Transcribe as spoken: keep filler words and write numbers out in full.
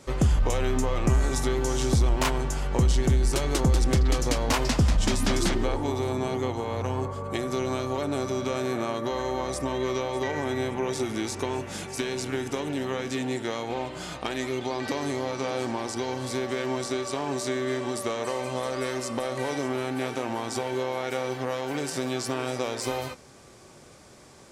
Парень больной, сделай же со мной. Очередь заговаривает металлом. Чувствую себя будто наркобарон. Интернет-война, туда не ногой. У вас много долгов, а не бросят дисконт. Здесь бликтов, не пройди никого. Они как планктон, не хватает мозгов. Теперь мой лицом, сиви, будь здоров. Алекс, байход, у меня нет тормозов. Говорят про улицы, не знают азов.